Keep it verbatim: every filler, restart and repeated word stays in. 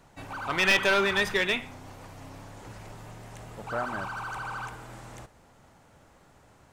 A mina entrou ali na esquerda, hein? Acompanhamento.